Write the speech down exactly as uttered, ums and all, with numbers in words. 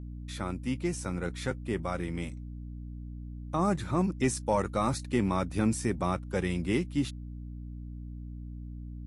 शांति के संरक्षक के बारे में। आज हम इस पॉडकास्ट के माध्यम से बात करेंगे कि